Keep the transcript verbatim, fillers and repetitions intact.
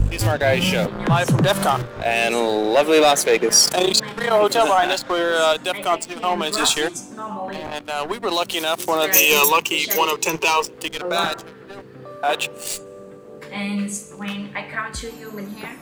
Smart Guys Show. Live from DEF CON. And lovely Las Vegas. And you see the Rio Hotel behind us where uh, DEF CON's new home is this year. And uh, we were lucky enough, one of the uh, lucky one of ten thousand to get a badge. badge. And when I come to you in here,